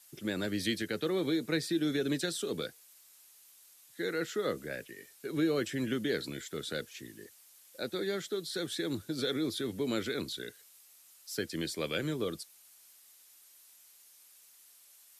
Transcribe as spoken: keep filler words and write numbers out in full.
джентльмен, о визите которого вы просили уведомить особо. Хорошо, Гарри. Вы очень любезны, что сообщили. А то я что-то совсем зарылся в бумаженцах. С этими словами лорд